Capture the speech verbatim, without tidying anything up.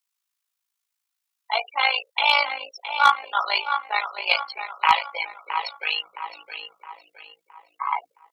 Okay, and last but not least, don't forget to add them to the spring, spring, spring, spring,